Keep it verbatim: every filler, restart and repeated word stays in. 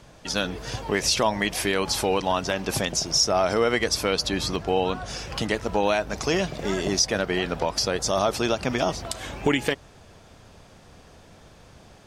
And with strong midfields, forward lines and defences. So whoever gets first use of the ball and can get the ball out in the clear is going to be in the box seat. So hopefully that can be us. What do you think?